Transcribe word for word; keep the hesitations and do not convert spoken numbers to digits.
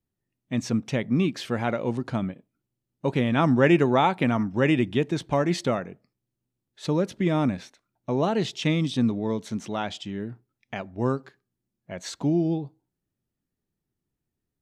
and some techniques for how to overcome it. Okay, and I'm ready to rock and I'm ready to get this party started. So let's be honest. A lot has changed in the world since last year, at work, at school,